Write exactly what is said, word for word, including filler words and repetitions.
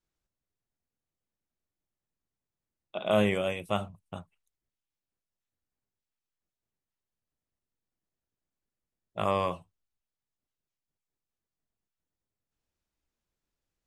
ايوه ايوه، فاهم فاهم. اه